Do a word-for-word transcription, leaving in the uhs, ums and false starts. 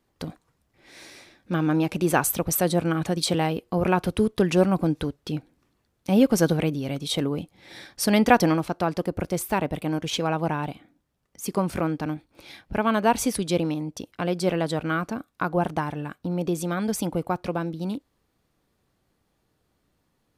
Mamma mia, che disastro questa giornata, dice lei. Ho urlato tutto il giorno con tutti. E io cosa dovrei dire, dice lui. Sono entrato e non ho fatto altro che protestare perché non riuscivo a lavorare. Si confrontano, provano a darsi suggerimenti, a leggere la giornata, a guardarla, immedesimandosi in quei quattro bambini